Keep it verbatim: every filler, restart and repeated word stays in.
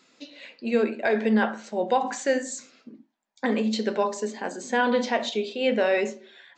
You open up four boxes, and each of the boxes has a sound attached. You hear those,